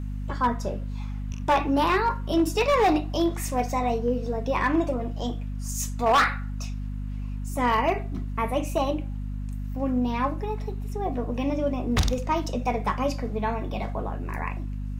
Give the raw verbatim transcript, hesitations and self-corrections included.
how to. But now, instead of an ink switch that I usually do, I'm going to do an ink splat. So, as I said, for now we're going to click this away, but we're going to do it in this page instead of that page because we don't want to get it all over my writing.